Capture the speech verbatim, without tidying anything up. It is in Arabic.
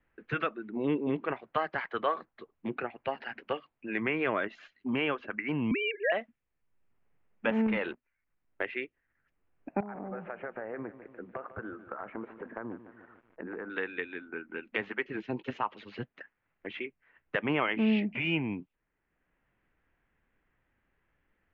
تقدر ممكن احطها تحت ضغط، ممكن احطها تحت ضغط ل مية وسبعين ميجا امم باسكال. ماشي. اه. بس عشان افهمك الضغط ال- عشان بس تفهمي ال- ال- ال- ال- ال- ال- جاذبيه الانسان تسعة فاصلة ستة. ماشي. ده امم مية وعشرين